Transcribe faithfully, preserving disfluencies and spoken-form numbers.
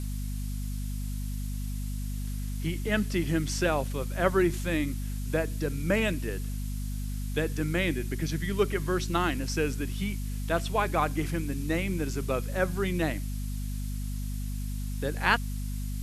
He emptied himself of everything that demanded, that demanded. Because if you look at verse nine, it says that he, that's why God gave him the name that is above every name. That at